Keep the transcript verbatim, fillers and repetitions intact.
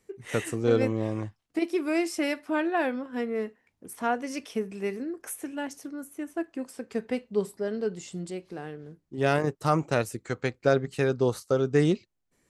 Katılıyorum Evet. yani. Peki böyle şey yaparlar mı? Hani sadece kedilerin mi kısırlaştırması yasak yoksa köpek dostlarını da düşünecekler mi? Yani tam tersi, köpekler bir kere dostları değil.